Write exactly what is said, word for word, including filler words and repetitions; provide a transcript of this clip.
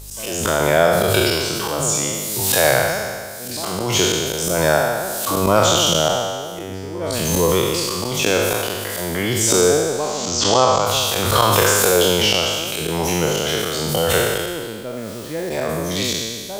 zdania w sytuacji T. Spróbujcie te zdania tłumaczyć na w głowie i spróbujcie, tak jak Anglicy, złapać ten kontekst teraźniejszości, kiedy mówimy w czasie prezentowania.